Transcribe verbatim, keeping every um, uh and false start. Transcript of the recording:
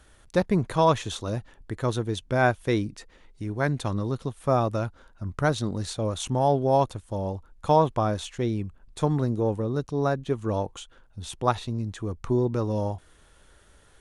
Stepping cautiously because of his bare feet, he went on a little farther and presently saw a small waterfall caused by a stream tumbling over a little ledge of rocks and splashing into a pool below.